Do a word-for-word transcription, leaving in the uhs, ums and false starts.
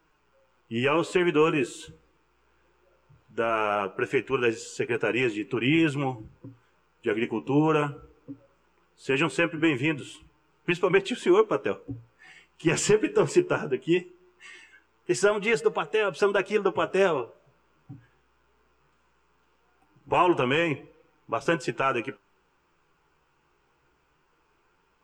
e aos servidores da Prefeitura, das Secretarias de Turismo, de Agricultura. Sejam sempre bem-vindos, principalmente o senhor, Patel, que é sempre tão citado aqui. Precisamos disso do Patel, precisamos daquilo do Patel. Paulo também, bastante citado aqui.